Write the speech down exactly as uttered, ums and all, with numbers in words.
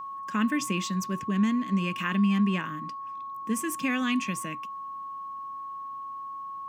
Conversations with Women in the Academy and Beyond. This is Caroline Trisick.